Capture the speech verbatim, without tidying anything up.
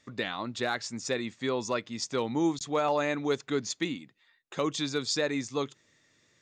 down. Jackson said he feels like he still moves well and with good speed. Coaches have said he's looked